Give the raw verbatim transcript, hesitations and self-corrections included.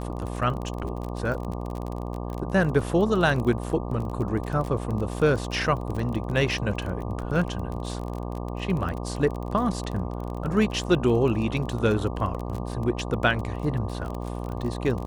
at the front door, certain. But then, before the languid footman could recover from the first shock of indignation at her impertinence, she might slip past him and reach the door leading to those apartments in which the banker hid himself and his guilt.